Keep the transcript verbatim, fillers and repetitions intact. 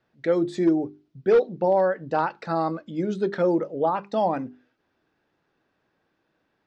Go to built bar dot com, use the code LOCKEDON.